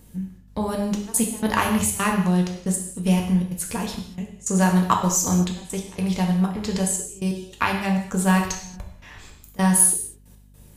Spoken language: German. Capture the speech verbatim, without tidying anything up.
Und was ich damit eigentlich sagen wollte, das werten wir jetzt gleich mal zusammen aus. Und was ich eigentlich damit meinte, dass ich eingangs gesagt habe, dass